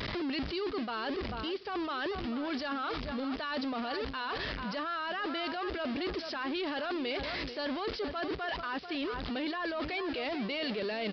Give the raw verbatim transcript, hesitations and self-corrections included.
मृत्यु के बाद ई सम्मान नूरजहां, मुमताज महल आ जहांआरा बेगम प्रभृत शाही हरम में सर्वोच्च पद पर आसीन महिला लोकनि के देल गेलनि।